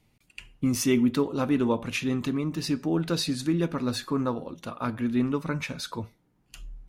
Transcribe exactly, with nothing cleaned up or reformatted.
In seguito, la vedova precedentemente sepolta si sveglia per la seconda volta, aggredendo Francesco.